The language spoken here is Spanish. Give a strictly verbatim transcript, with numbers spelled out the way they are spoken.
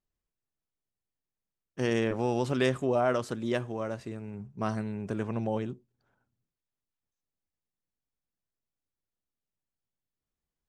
Eh, ¿vos, vos solés jugar o solías jugar así en, más en teléfono móvil?